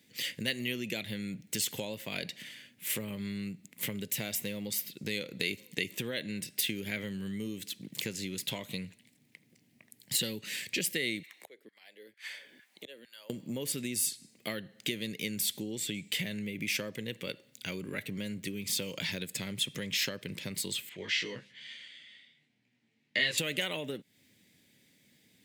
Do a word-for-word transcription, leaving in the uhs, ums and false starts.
and that nearly got him disqualified from from the test. They almost they they they threatened to have him removed because he was talking. So just a quick reminder, you never know. Most of these are given in school, so you can maybe sharpen it, but I would recommend doing so ahead of time. So bring sharpened pencils for sure. And so I got all the